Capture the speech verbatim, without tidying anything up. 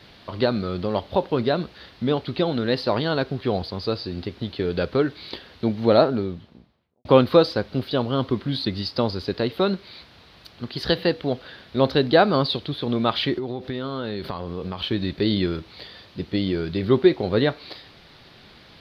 leur gamme, dans leur propre gamme, mais en tout cas on ne laisse rien à la concurrence, hein. Ça c'est une technique d'Apple. Donc voilà, le... encore une fois ça confirmerait un peu plus l'existence de cet iPhone. Donc il serait fait pour l'entrée de gamme, hein, surtout sur nos marchés européens, et, enfin marchés des pays, euh, des pays euh, développés quoi on va dire.